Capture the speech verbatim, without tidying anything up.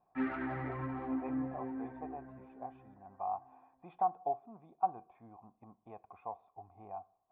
Bett, auf welcher der Tisch erschienen war. Sie stand offen wie alle Türen im Erdgeschoss umher.